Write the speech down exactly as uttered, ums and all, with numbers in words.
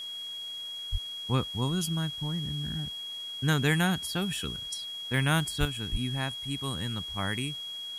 What what was my point in that? No, they're not socialists. They're not social. You have people in the party